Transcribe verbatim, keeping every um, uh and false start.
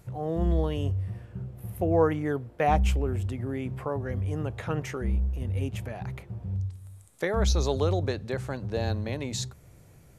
only four-year bachelor's degree program in the country in H V A C. Ferris is a little bit different than many schools.